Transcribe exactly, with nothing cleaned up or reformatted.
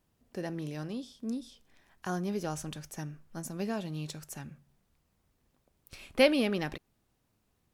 teda milióny nich, ale nevedela som, čo chcem. Len som vedela, že niečo chcem. Témy je mi napríklad